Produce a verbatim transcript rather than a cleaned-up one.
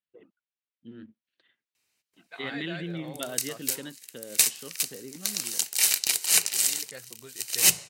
إمم. هي عادي، ميل دي عادي، أنا مين أهو بقى، ديّة اللي عشان كانت في في الشرطة تقريبًا والّا إيه؟ دي اللي كانت في الجزء التاني.